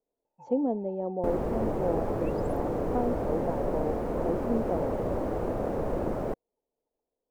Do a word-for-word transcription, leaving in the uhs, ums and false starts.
請問你有冇聽過元朗香土大埔喺邊度？